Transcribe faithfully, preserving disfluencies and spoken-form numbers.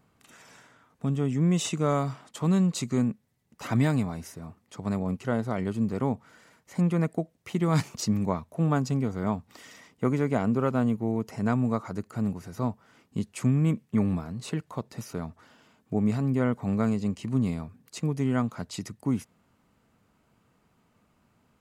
먼저 윤미 씨가 저는 지금 담양에 와 있어요. 저번에 원키라에서 알려준 대로 생존에 꼭 필요한 짐과 콩만 챙겨서요. 여기저기 안 돌아다니고 대나무가 가득한 곳에서 이 중립용만 실컷 했어요. 몸이 한결 건강해진 기분이에요. 친구들이랑 같이 듣고 있...